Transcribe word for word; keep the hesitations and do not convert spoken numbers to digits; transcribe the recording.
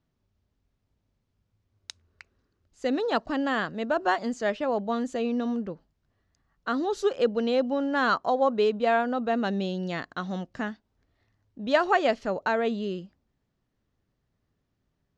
Sɛ menya kwan a, mebɛba nsrahwɛ wɔ bɔnsa yinom do. Ahosu ebunebun no a ɔwɔ baabiara no bɛma manya ahomka. Bea hɔ yɛ fɛw ara yie.